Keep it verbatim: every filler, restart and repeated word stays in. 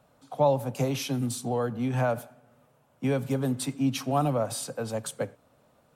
qualifications, Lord, you have, you have given to each one of us as expectations.